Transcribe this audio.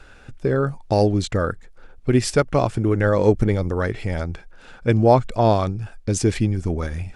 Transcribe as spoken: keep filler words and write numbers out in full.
There, all was dark, but he stepped off into a narrow opening on the right hand, and walked on as if he knew the way.